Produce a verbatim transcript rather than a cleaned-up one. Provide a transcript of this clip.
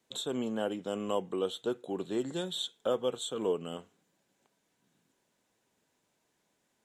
Seminari de Nobles de Cordelles a Barcelona.